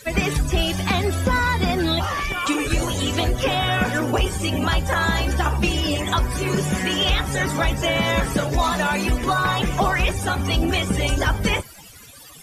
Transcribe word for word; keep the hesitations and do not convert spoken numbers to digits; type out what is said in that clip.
For this tape and suddenly, do you even care? You're wasting my time. Stop being obtuse. The answer's right there. So what, are you blind? Or is something missing? Stop this.